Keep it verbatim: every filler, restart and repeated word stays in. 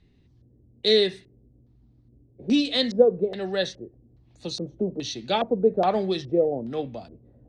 if he ends up getting arrested for some stupid shit, God forbid, I don't wish jail on nobody.